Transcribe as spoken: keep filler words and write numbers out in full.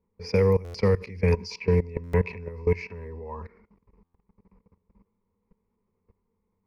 several historic events during the American Revolutionary War.